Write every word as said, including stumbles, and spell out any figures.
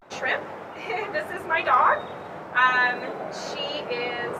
Shrimp. This is my dog. Um, she is